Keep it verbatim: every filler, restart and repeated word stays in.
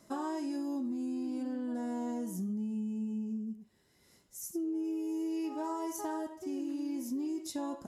היו milezny. Snívaj sa ty z ničok